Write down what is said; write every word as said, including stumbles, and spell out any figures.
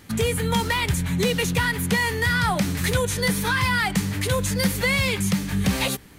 Diesen Moment lieb ich ganz genau. Knutschen ist Freiheit, knutschen ist wild. Ich